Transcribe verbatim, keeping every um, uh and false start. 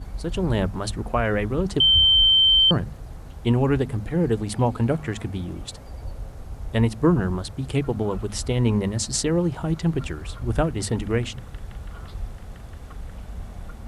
Such a lamp must require a relative current in order that comparatively small conductors could be used, and its burner must be capable of withstanding the necessarily high temperatures without disintegration.